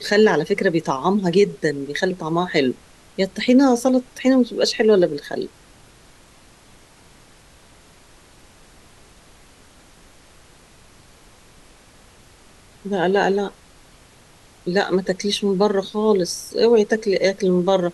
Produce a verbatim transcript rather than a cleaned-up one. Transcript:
الخل على فكرة بيطعمها جدا، بيخلي طعمها حلو. يا الطحينة، سلطة الطحينة ما بتبقاش حلوة إلا بالخل. لا لا لا. لا، ما تاكليش من بره خالص، اوعي تاكلي اكل من بره.